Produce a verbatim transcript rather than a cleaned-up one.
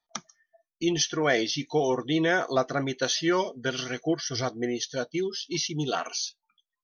Instrueix i coordina la tramitació dels recursos administratius i similars.